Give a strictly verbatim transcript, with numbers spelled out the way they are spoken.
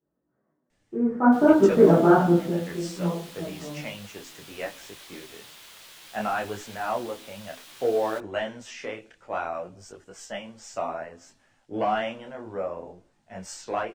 Il fatto It che took a la while base sia itself for these changes to be executed, and I was now looking at four lens-shaped clouds of the same size lying in a row and slightly